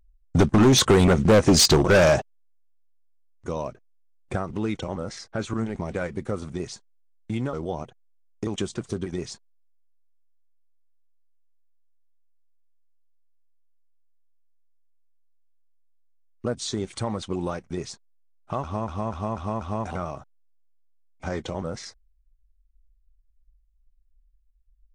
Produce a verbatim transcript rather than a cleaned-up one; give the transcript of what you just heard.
The blue screen of death is still there. God. Can't believe Thomas has ruined my day because of this. You know what? He'll just have to do this. Let's see if Thomas will like this. Ha ha ha ha ha ha ha. Hey Thomas.